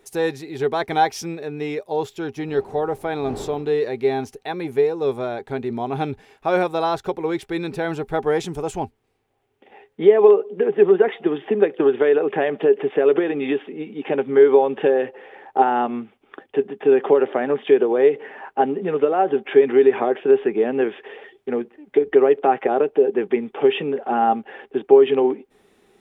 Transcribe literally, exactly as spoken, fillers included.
Stage, you're back in action in the Ulster Junior quarter-final on Sunday against Emmy Vale of uh, County Monaghan. How have the last couple of weeks been in terms of preparation for this one? Yeah, well, there, there was actually there was, it seemed like there was very little time to, to celebrate, and you just you, you kind of move on to um to, to the quarter-final straight away. And you know the lads have trained really hard for this again. They've you know got, got right back at it. They've been pushing. Um, there's boys, you know.